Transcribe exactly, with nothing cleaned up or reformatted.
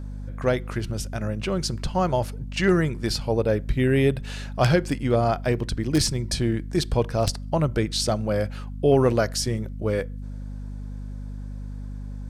a great Christmas and are enjoying some time off during this holiday period. I hope that you are able to be listening to this podcast on a beach somewhere or relaxing where